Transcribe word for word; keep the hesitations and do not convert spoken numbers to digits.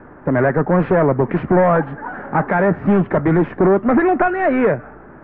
A meleca congela, a boca explode, a cara é cinza, o cabelo é escroto, mas ele não tá nem aí.